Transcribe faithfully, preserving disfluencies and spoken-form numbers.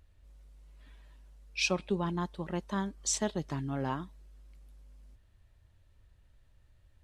Sortu banatu horretan zer eta nola?